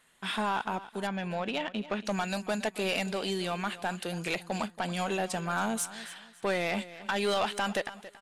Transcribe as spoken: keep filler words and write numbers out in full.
ajá, a pura memoria y pues tomando en cuenta que en dos idiomas, tanto inglés como español, las llamadas, pues ayuda bastante.